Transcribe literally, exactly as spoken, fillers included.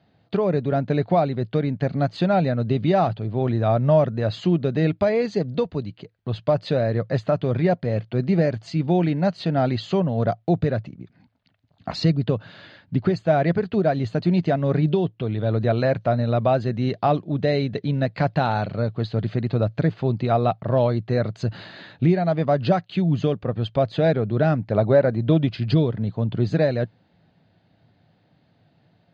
Quattro ore durante le quali i vettori internazionali hanno deviato i voli da nord e a sud del paese, dopodiché lo spazio aereo è stato riaperto e diversi voli nazionali sono ora operativi. A seguito di questa riapertura, gli Stati Uniti hanno ridotto il livello di allerta nella base di Al-Udeid in Qatar, questo riferito da tre fonti alla Reuters. L'Iran aveva già chiuso il proprio spazio aereo durante la guerra di dodici giorni contro Israele.